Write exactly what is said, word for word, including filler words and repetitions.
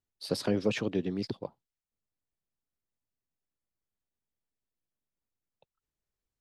Ça sera une voiture de deux mille trois.